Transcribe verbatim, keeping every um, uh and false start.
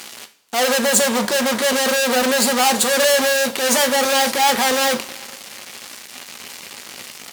से भूखे भूखे मर रहे, घर में से बाहर छोड़ रहे हैं, कैसा करना है, क्या खाना है।